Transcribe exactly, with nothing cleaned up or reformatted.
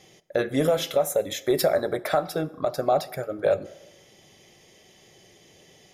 Elvira Strasser, die später eine bekannte Mathematikerin werden.